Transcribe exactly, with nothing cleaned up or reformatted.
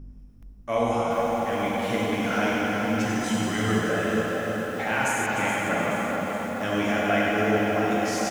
Oh, and we came behind into this riverbed, past the campground, and we had like little bikes